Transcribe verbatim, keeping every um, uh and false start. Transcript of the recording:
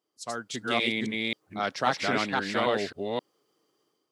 it's hard to gain uh, traction on your show.